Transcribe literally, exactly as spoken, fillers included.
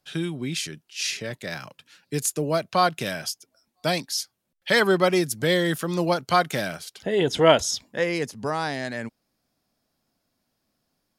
who we should check out. It's the What Podcast. Thanks. Hey, everybody, it's Barry from the What Podcast. Hey, it's Russ. Hey, it's Brian, and